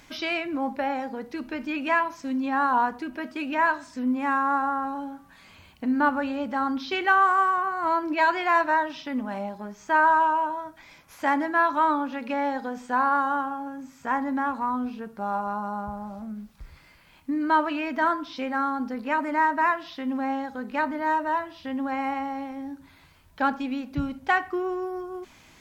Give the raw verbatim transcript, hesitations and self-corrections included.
Chez mon père, tout petit garçounia, tout petit garçounia, m'envoyer dans chez l'âne, garder la vache noire, ça, ça ne m'arrange guère, ça, ça ne m'arrange pas. M'envoyer dans chez l'âne, garder la vache noire, garder la vache noire, quand il vit tout à coup